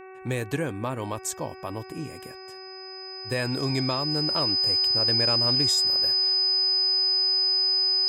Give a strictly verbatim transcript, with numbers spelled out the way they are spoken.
med drömmar om att skapa något eget. Den unge mannen antecknade medan han lyssnade